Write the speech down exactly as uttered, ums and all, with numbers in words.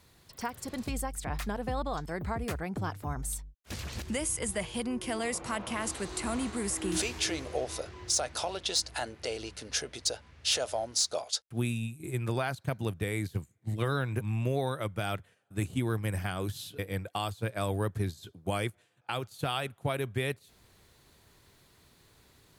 Tax, tip, and fees extra. Not available on third-party ordering platforms. This is the Hidden Killers podcast with Tony Brueski. Featuring author, psychologist, and daily contributor, Siobhan Scott. We, in the last couple of days, have learned more about the Heuermann house and Asa Elrup, his wife, outside quite a bit.